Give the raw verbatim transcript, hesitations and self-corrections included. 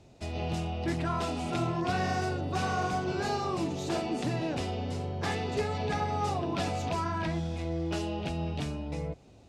Because the revolution's here, and you know it's right.